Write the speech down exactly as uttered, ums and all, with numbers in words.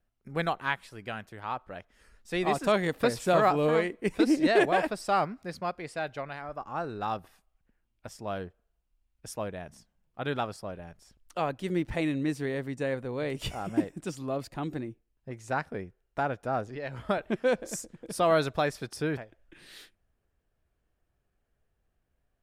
we're not actually going through heartbreak. See, this oh, is talking for yourself, Louis. For, for, yeah, well, for some, this might be a sad genre. However, I love a slow, a slow dance. I do love a slow dance. Oh, give me pain and misery every day of the week. Ah, mate, it just loves company. Exactly, that it does. Yeah, what? Sorrow's a place for two. Hey.